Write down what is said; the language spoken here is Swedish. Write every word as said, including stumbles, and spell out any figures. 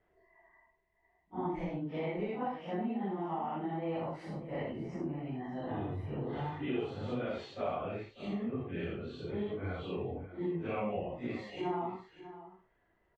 man tänker, det är ju vackra minnen man har, men det är också väldigt tunga minnen det där mm. att förlora. Just en sån där stark mm. upplevelse mm. som är så mm. dramatisk. Ja, ja.